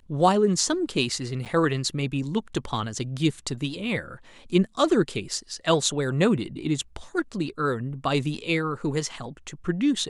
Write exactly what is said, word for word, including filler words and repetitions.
While in some cases inheritance may be looked upon as a gift to the heir, in other cases, elsewhere noted, it is partly earned by the heir who has helped to produce it.